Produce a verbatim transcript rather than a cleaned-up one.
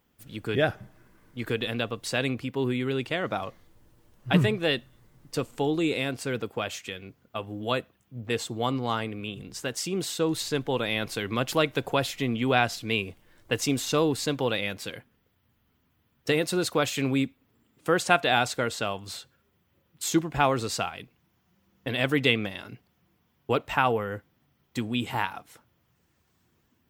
You could, yeah. you could end up upsetting people who you really care about. Hmm. I think that to fully answer the question of what this one line means, that seems so simple to answer, much like the question you asked me, that seems so simple to answer. To answer this question, we first have to ask ourselves, superpowers aside, an everyday man, what power do we have?